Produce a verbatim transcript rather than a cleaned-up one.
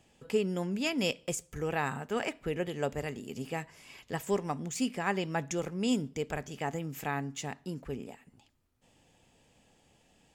che non viene esplorato è quello dell'opera lirica, la forma musicale maggiormente praticata in Francia in quegli anni.